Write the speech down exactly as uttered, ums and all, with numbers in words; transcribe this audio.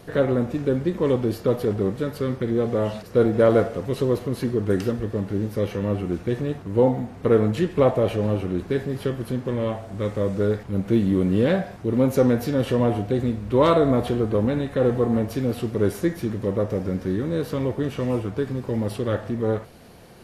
care le întindem dincolo de situația de urgență în perioada stării de alertă. Pot să vă spun sigur, de exemplu, că în privința șomajului tehnic vom prelungi plata șomajului tehnic cel puțin până la data de întâi iunie, urmând să menținem șomajul tehnic doar în acele domenii care vor menține sub restricții după data de întâi iunie, să înlocuim șomajul tehnic cu o măsură activă